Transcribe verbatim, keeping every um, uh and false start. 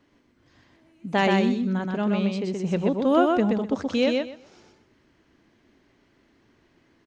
Daí, naturalmente, ele se revoltou, perguntou por quê.